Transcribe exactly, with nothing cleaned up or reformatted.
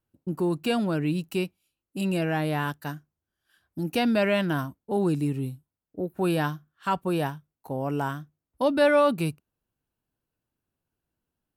nke oke nwere ike inyere ya aka, nke mere na o weliri ụkwụ ya hapụ ya ka ọ laa. Obere oge